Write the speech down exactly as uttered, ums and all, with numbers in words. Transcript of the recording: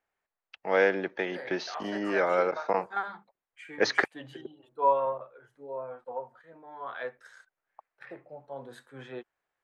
Ouais, les Et péripéties, en fait, à la t'arrives à la fin. fin, tu Est-ce que tu te dis: «Je dois je dois je dois vraiment être très content de ce que j'ai».